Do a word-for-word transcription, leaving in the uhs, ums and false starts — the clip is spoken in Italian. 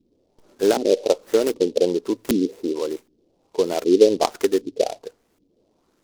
L'area attrazioni comprende tutti gli scivoli, con arrivo in vasche dedicate.